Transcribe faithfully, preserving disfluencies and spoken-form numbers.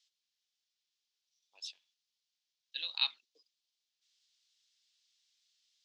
अच्छा, चलो आप